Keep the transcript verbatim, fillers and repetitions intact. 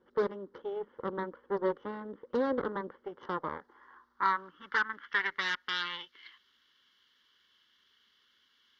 spreading peace amongst religions and amongst each other. Um, he demonstrated that by